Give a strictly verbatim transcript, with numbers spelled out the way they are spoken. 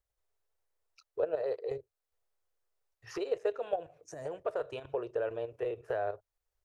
Bueno, eh, eh, sí, ese es como, o sea, es un pasatiempo literalmente, o sea,